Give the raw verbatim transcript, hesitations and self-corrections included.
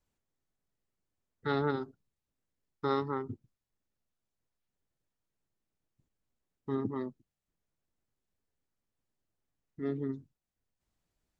हाँ हाँ हाँ हाँ। हम्म हम्म हम्म हम्म